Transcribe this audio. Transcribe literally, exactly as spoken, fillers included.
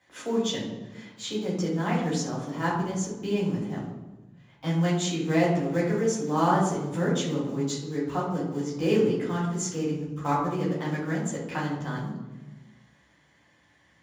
fortune, she had denied herself the happiness of being with him; and when she read the rigorous laws in virtue of which the Republic was daily confiscating the property of emigrants at Carentan,